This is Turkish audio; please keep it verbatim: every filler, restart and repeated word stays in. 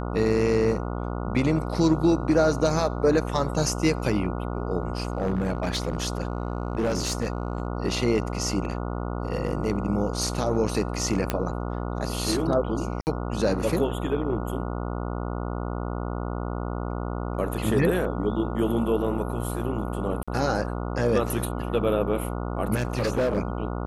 Ee, bilim kurgu biraz daha böyle fantastiğe kayıyor gibi olmuş, olmaya başlamıştı. Biraz işte e, şey etkisiyle, e, ne bileyim o Star Wars etkisiyle falan. Yani Star Wars çok güzel bir film. Wachowski'leri unuttun. Artık Kimleri? şeyde ya, yolun, yolunda olan Wachowski'leri unuttun artık. Ha, evet. Matrix üçle beraber. Artık Matrix'le beraber.